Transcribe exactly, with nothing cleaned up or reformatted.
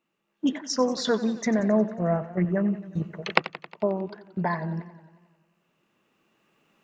He has also written an opera for young people called Bang!